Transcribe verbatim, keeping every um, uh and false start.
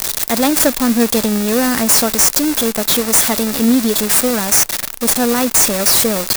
At length, upon her getting nearer, I saw distinctly that she was heading immediately for us, with her light sails filled.